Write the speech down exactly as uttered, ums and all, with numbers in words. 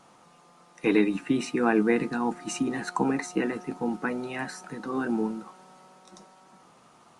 El edificio alberga oficinas comerciales de compañías de todo el mundo.